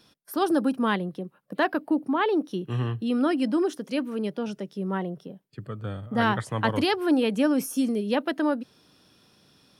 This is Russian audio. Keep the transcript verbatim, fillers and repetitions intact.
Сложно быть маленьким. Так как Кук маленький, угу. и многие думают, что требования тоже такие маленькие. Типа да. Да. А, а требования я делаю сильные. Я поэтому...